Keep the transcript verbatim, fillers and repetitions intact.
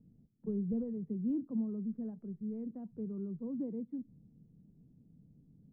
pues debe de seguir, como lo dice la presidenta, pero los dos derechos